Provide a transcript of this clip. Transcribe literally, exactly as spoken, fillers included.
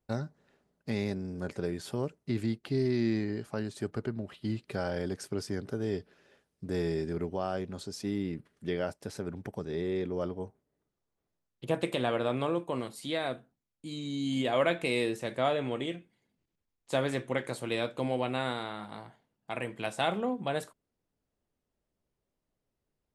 en el televisor y vi que falleció Pepe Mujica, el expresidente de, de, de Uruguay. No sé si llegaste a saber un poco de él o algo. Fíjate que la verdad no lo conocía y ahora que se acaba de morir, ¿sabes de pura casualidad cómo van a, a reemplazarlo? ¿Van a